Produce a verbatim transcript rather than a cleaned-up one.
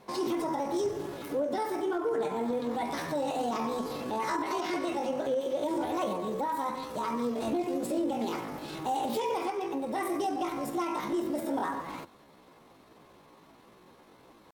خمسة وثلاثين والدراسة دي موجودة تحت يعني أمر أي حد يقدر ينظر إليها. الدراسة يعني ملك المصريين جميعا. الفكرة يا فندم إن الدراسة دي بيحدث لها تحديث باستمرار.